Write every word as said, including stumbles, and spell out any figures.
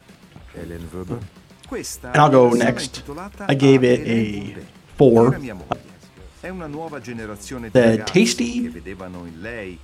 And I'll go next. I gave it a four. The Tasty